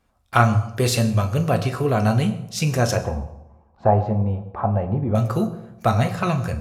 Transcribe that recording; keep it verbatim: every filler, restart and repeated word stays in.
आं बेसेन बांगोन बादिखौ लानानै जिंगा जादों, जाय जोंनि फाननायनि बिबांखौ बाङाइ खालामगोन।